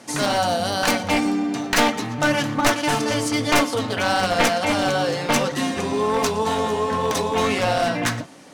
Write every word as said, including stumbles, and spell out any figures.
Para kemarin sinyal sutra.